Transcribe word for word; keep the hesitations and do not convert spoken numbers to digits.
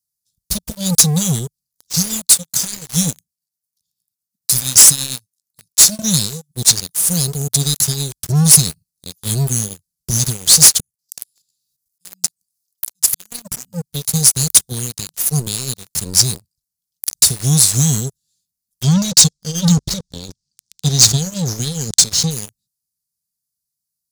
People want to know how to call you. Do they say 친구야, which is like friend, or do they call you 동생, like younger brother or sister? And it's very important because that's where that formality comes in. To use you only to older people, it is very rare to hear